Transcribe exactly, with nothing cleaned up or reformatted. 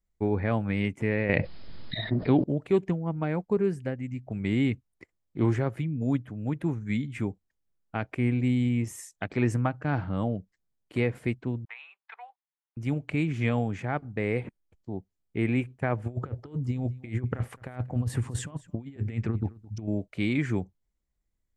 Pô, realmente é. Eu, o que eu tenho a maior curiosidade de comer, eu já vi muito, muito vídeo, aqueles, aqueles macarrão que é feito dentro de um queijão já aberto. Ele cavuca todinho o queijo para ficar como se fosse uma cuia dentro do, do queijo.